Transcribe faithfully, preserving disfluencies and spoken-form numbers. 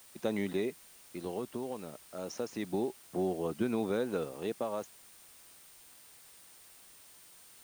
est annulé. Il retourne à Sasebo pour de nouvelles réparations.